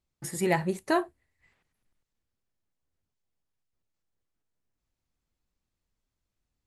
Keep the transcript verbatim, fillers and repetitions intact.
No sé si la has visto.